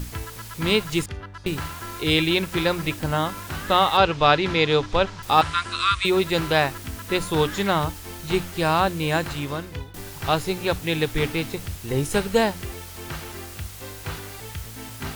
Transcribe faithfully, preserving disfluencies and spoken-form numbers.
में जिस alien film दिक्खना तां हर बारी मेरे उप्पर आतंक हावी होई जंदा ऐ ते सोचना जे क्या नेहा जीवन असें गी अपनी लपेटे च लेई सकदा ऐ।